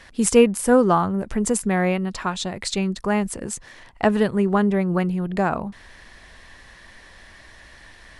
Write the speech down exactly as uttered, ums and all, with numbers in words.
He stayed so long that Princess Mary and Natasha exchanged glances, evidently wondering when he would go.